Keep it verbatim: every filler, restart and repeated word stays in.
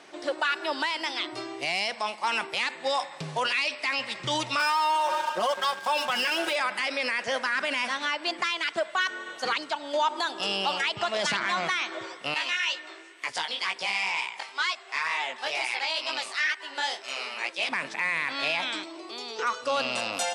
thưa bạc nhiều mẹ nè à ê bong con là bé bộ ôn ấy tăng vì tụt mau lột nó không và nắng bèo đây mình là thưa bà bên này thằng ai bên tay là thưa bắp sẽ lạnh trong ngọt nè còn ai có lạnh không này thằng ai à sợ đi đà chè mấy à mấy cái xe nhưng mà xa thì mơ chế bằng xa bé học côn